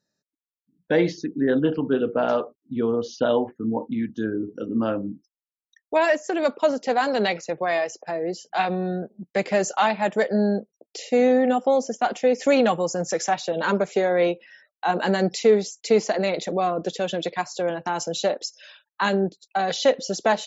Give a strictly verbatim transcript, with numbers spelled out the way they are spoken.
basically a little bit about yourself and what you do at the moment? Well, it's sort of a positive and a negative way, I suppose, um, because I had written two novels, is that true? Three novels in succession, Amber Fury, um, and then two two set in the ancient world, The Children of Jocasta and A Thousand Ships. And uh, Ships especially